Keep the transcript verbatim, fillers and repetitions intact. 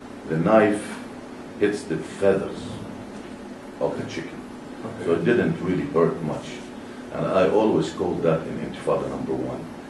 the knife hits the feathers of the chicken. Okay. So it didn't really hurt much. And I always call that in Intifada number one.